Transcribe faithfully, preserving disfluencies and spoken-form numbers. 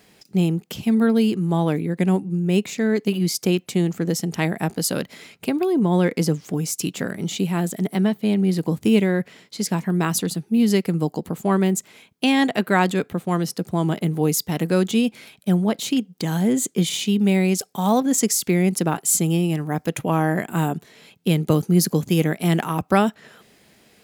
named Kimberly Muller. You're going to make sure that you stay tuned for this entire episode. Kimberly Muller is a voice teacher, and she has an M F A in musical theater. She's got her master's of music and vocal performance and a graduate performance diploma in voice pedagogy. And what she does is she marries all of this experience about singing and repertoire um, in both musical theater and opera